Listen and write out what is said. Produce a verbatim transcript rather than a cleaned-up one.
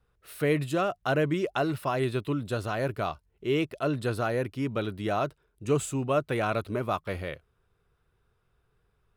فیڈجا عربی الفايجة الجزائر کا ایک الجزائر کی بلدیات جو صوبہ تیارت میں واقع ہے.